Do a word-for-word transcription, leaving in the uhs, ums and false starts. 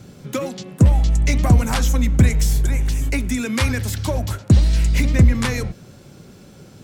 Dood, ik bouw een huis van die bricks. Ik deal hem mee net als coke. Ik neem je mee op